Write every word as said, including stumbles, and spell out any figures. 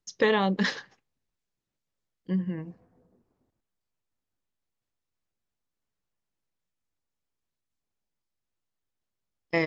Esperada. Uhum.